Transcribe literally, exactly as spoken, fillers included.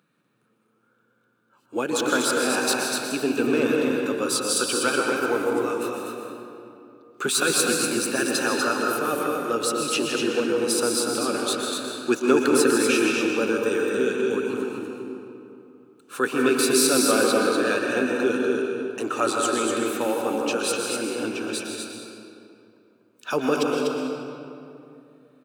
Why does Christ ask, even demand, of us such a radical form of love? Precisely because that is how God the Father loves each and every one of his sons and daughters, with no consideration of whether they are good or evil. For he makes his sun rise on the bad and the good, and causes rain to fall on the just and the unjust. How much